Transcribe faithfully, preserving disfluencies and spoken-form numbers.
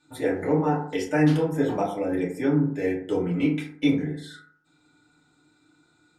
en Roma está entonces bajo la dirección de Dominique Ingres.